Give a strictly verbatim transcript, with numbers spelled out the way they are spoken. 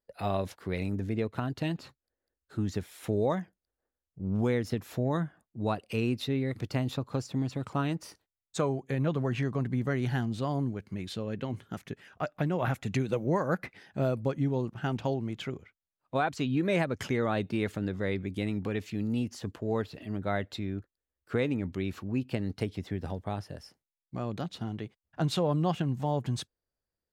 of creating the video content? Who's it for? Where's it for? What age are your potential customers or clients? So in other words, you're going to be very hands-on with me. So I don't have to, I, I know I have to do the work, uh, but you will handhold me through it. Oh, absolutely. You may have a clear idea from the very beginning, but if you need support in regard to creating a brief, we can take you through the whole process. Well, that's handy. And so I'm not involved in